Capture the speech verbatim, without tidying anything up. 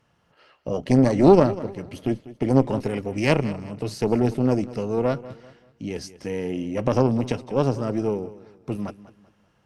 o quién me ayuda, porque pues, estoy peleando contra el gobierno, ¿no? Entonces se vuelve esto una dictadura y este y ha pasado muchas cosas, ha habido pues